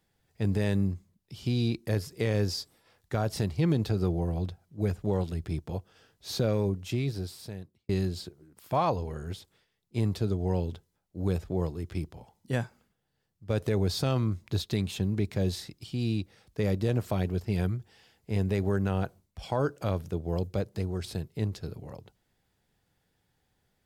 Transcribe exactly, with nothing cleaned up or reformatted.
And then he, as as God sent him into the world with worldly people, so Jesus sent his followers into the world with worldly people. Yeah. But there was some distinction because he, they identified with him, and they were not part of the world, but they were sent into the world.